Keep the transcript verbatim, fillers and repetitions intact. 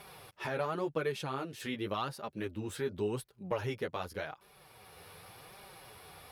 حیران و پریشان شری نواس اپنے دوسرے دوست بڑھئی کے پاس گیا۔